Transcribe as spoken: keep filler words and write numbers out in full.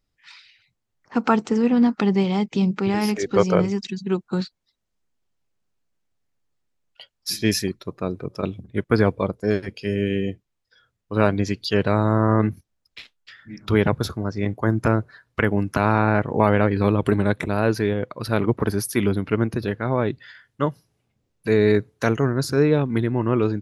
Aparte, eso era una perdera de tiempo ir a Sí, ver sí, exposiciones total. de otros grupos. Sí, sí, total, total. Y pues y aparte de que, o sea, ni siquiera tuviera pues como así en cuenta preguntar o haber avisado la primera clase, o sea, algo por ese estilo, simplemente llegaba y no, de tal reunión este día, mínimo uno de los